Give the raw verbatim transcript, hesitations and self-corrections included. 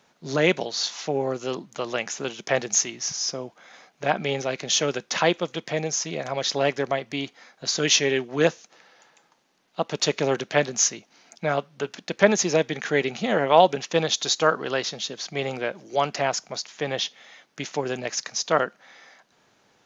labels for the, the links, the dependencies. So that means I can show the type of dependency and how much lag there might be associated with a particular dependency. Now, the dependencies I've been creating here have all been finished to start relationships, meaning that one task must finish before the next can start.